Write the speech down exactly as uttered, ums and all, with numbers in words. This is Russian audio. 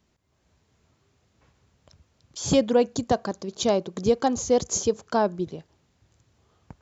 все дураки так отвечают где концерт севкабеле